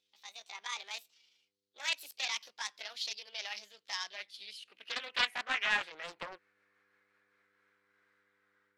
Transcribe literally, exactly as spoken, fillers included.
pra fazer o trabalho, mas não é de se esperar que o patrão chegue no melhor resultado artístico, porque ele não tem essa bagagem, né? Então,